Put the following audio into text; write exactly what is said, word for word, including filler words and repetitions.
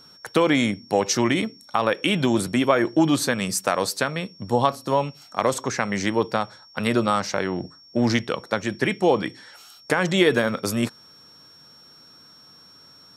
ktorí počuli, ale idúc bývajú udusení starosťami, bohatstvom a rozkošami života a nedonášajú úžitok. Takže tri pôdy. Každý jeden z nich